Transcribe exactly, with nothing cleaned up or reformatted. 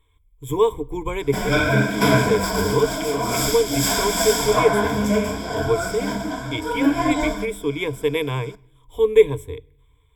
যোৱা শুকুৰবাৰে দেশত কিছুমান ডিছকাউণ্ট চেল চলি আছে। অৱশ্যে এতিয়া সেই বিক্ৰী চলি আছে নে নাই সন্দেহ আছে।